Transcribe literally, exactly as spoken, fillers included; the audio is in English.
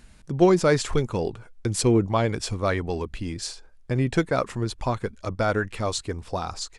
The boy's eyes twinkled, and so would mine at so valuable a piece, and he took out from his pocket a battered cowskin flask.